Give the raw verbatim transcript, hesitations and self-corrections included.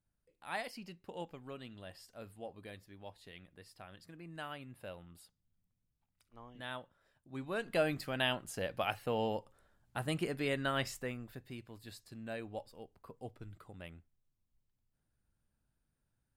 I actually did put up a running list of what we're going to be watching at this time. It's going to be nine films. Nine. Now, we weren't going to announce it, but I thought, I think it'd be a nice thing for people just to know what's up, up and coming.